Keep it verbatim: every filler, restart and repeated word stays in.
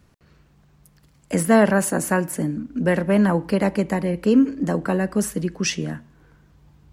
Ez da erraza azaltzen, berben aukeraketarekin daukalako zerikusia.